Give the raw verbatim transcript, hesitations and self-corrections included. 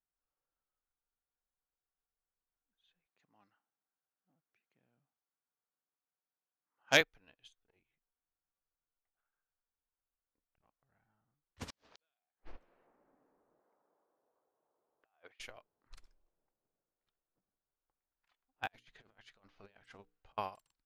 Let's see, come on. Up you go. Hoping it's the dot around. No shot. I actually could have actually gone for the actual part